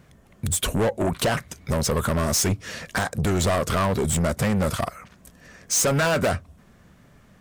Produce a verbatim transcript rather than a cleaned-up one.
du trois au quatre. Donc, ça va commencer à deux heures trente du matin, notre heure. Sanada.